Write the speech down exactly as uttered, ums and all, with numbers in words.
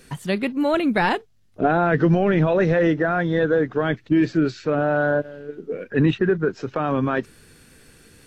Ambassador. Good morning, Brad. Uh, good morning, Holly. How are you going? Yeah, the Grain Producers uh, Initiative, it's the Farmer Mate